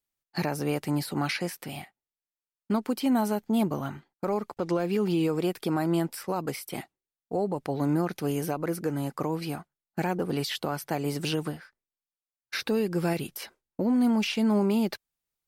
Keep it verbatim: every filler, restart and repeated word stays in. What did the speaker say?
Разве это не сумасшествие? Но пути назад не было. Рорк подловил ее в редкий момент слабости. Оба, полумертвые и забрызганные кровью, радовались, что остались в живых. Что и говорить. Умный мужчина умеет